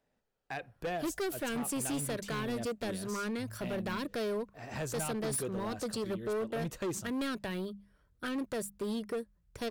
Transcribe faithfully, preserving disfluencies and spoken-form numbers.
हिकु फ्रांसीसी सरकार जे तर्जुमान ख़बरदार कयो त संदसि मौत जी रिपोर्ट अञा ताईं अण तस्दीक